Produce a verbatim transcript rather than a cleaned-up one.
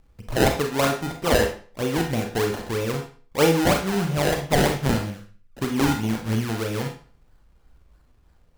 Passive license start. I live my first day. Oh, let me have my time to lead you in the way.